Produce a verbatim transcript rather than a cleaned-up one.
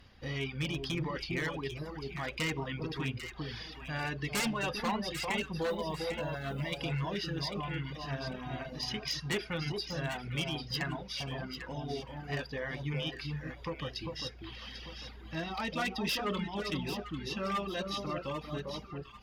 a MIDI keyboard here with, with my cable in between. Uh, the Game Boy Advance is capable of uh, making noises on uh, six different uh, MIDI channels, and all have their unique properties. Uh, I'd like to show them all to you, so let's start off with